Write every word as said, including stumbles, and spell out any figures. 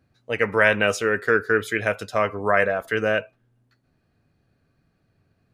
like a Brad Ness or a Kirk Herbstreit have to talk right after that.